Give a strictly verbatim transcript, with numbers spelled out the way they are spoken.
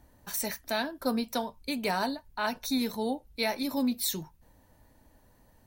par certains comme étant égale à Akihiro et à Hiromitsu.